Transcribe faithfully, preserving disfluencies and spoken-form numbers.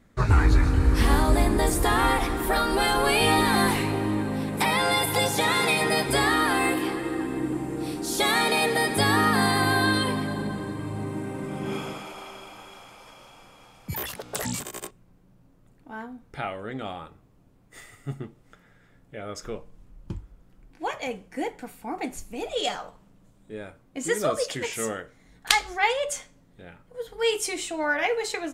Howling the start from where we are, endlessly shine in the dark, shine in the dark. Wow. Powering on. Yeah, that's cool. What a good performance video. Yeah. Is this Even though it's too short. I, right? Yeah. It was way too short. I wish it was